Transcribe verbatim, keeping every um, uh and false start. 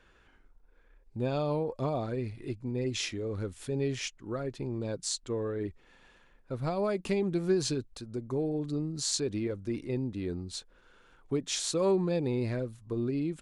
Now I, Ignacio, have finished writing that story of how I came to visit the golden city of the Indians, which so many have believed